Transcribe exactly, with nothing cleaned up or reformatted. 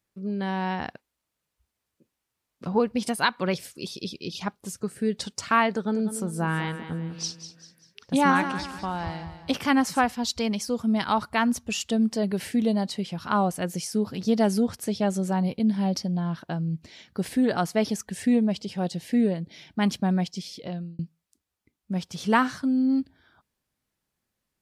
eine, holt mich das ab oder ich, ich, ich, ich habe das Gefühl, total drin, drin zu sein, sein. Und das ja, mag ich voll. Ich kann das voll verstehen. Ich suche mir auch ganz bestimmte Gefühle natürlich auch aus. Also ich suche, jeder sucht sich ja so seine Inhalte nach ähm, Gefühl aus. Welches Gefühl möchte ich heute fühlen? Manchmal möchte ich, ähm, möchte ich lachen